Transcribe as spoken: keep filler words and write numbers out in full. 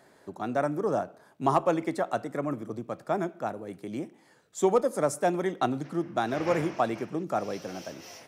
दुकानदारांविरोधात महापालिकेच्या अतिक्रमण विरोधी पथकानं कारवाई केली आहे। सोबतच रस्त्यांवरील अनधिकृत बॅनरवरही पालिकेकडून कारवाई करण्यात आली।